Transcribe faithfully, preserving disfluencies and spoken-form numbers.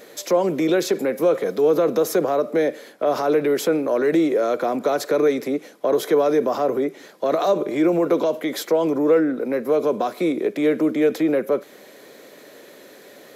Strong dealership network है। दो हज़ार दस से भारत में हार्ले डेविडसन ऑलरेडी कामकाज कर रही थी और उसके बाद ये बाहर हुई, और अब हीरो मोटोकॉर्प की एक स्ट्रॉन्ग रूरल नेटवर्क और बाकी tier two tier three network